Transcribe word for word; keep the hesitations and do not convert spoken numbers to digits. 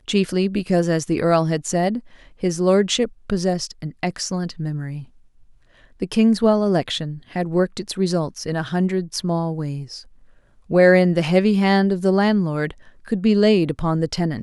chiefly because, as the Earl had said, his lordship possessed an excellent memory. The Kingswell election had worked its results in a hundred small ways, wherein the heavy hand of the landlord could be laid upon the tenant,